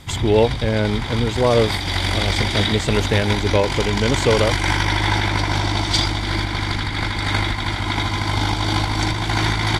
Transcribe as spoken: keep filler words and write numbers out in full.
school, and, and there's a lot of uh, sometimes misunderstandings about, but in Minnesota,